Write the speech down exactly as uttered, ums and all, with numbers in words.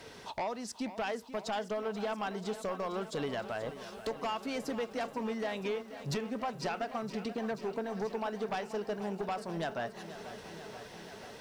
और इसकी प्राइस पचास डॉलर या मान लीजिए सौ डॉलर चले जाता है। तो काफी ऐसे व्यक्ति आपको मिल जाएंगे जिनके पास ज्यादा क्वांटिटी के अंदर टोकन है, वो तो मान लीजिए बाय सेल करने में उनको बात समझ में आता है।